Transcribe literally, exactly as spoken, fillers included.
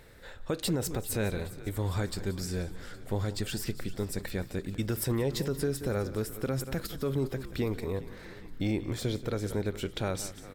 Chodźcie na spacery i wąchajcie te bzy, wąchajcie wszystkie kwitnące kwiaty i doceniajcie to, co jest teraz, bo jest teraz tak cudownie i tak pięknie. I myślę, że teraz jest najlepszy czas,